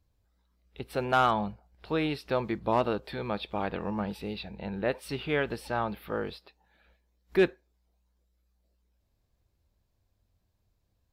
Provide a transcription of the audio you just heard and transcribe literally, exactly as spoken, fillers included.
It's a noun. Please don't be bothered too much by the romanization, and let's hear the sound first. 끝.